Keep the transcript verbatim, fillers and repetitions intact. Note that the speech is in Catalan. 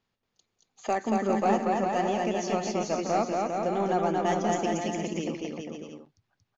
S'ha comprovat que tenir aquests socis a prop dóna un avantatge significatiu.